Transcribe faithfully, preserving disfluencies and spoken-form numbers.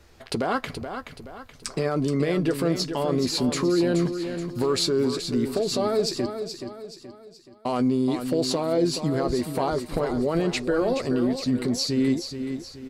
to back, to back, to back, to back. And the main and difference the main on the Centurion, on the Centurion versus, versus the full size is, is on the on full size you have a five point one inch barrel, and you, you can see